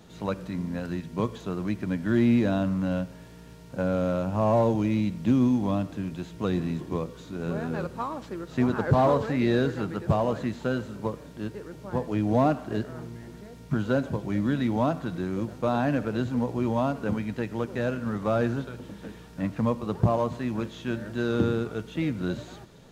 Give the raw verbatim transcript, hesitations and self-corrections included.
selecting uh, these books so that we can agree on uh, uh, how we do want to display these books. Uh, well, now the policy requires. See what the policy is. That the policy says what it, it what we want. It presents what we really want to do. Fine. If it isn't what we want, then we can take a look at it and revise it, and come up with a policy which should uh, achieve this.